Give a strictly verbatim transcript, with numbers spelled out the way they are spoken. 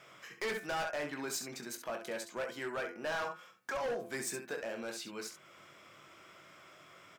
If not, and you're listening to this podcast right here, right now, go visit the M S U S